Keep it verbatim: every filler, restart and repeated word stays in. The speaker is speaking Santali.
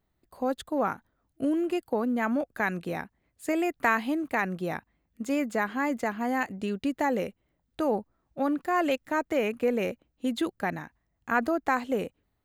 ᱠᱷᱚᱡ ᱠᱚᱣᱟ ᱩᱱᱜᱮᱠᱚ ᱧᱟᱢᱚᱜ ᱠᱟᱱ ᱜᱮᱭᱟ ᱥᱮᱞᱮ ᱛᱟᱦᱮᱱ ᱠᱟᱱ ᱜᱮᱭᱟ ᱡᱮ ᱡᱟᱦᱟᱸᱭ ᱡᱟᱦᱟᱸᱭᱟᱜ ᱰᱤᱣᱴᱤ ᱛᱟᱞᱮ ᱛᱚ ᱚᱱᱠᱟ ᱞᱮᱠᱟᱛᱮ ᱜᱮᱞᱮ ᱦᱤᱡᱩᱜ ᱠᱟᱱᱟ ᱟᱫᱚ ᱛᱟᱦᱞᱮ